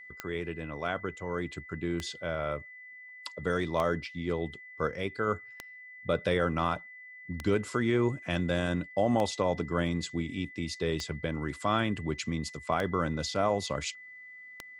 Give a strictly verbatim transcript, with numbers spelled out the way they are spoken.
created in a laboratory to produce a, a very large yield per acre, but they are not good for you. And then almost all the grains we eat these days have been refined, which means the fiber in the cells are